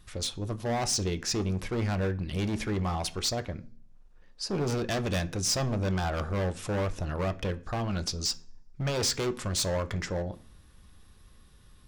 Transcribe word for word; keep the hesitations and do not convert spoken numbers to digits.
surface with a velocity exceeding three hundred eighty-three miles per second. So it is evident that some of the matter hurled forth in eruptive prominences may escape from solar control